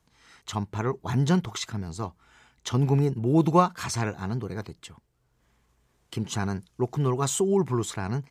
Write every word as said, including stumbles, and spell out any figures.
전파를 완전 독식하면서 전 국민 모두가 가사를 아는 노래가 됐죠. 김추찬은 로큰롤과 소울 블루스라는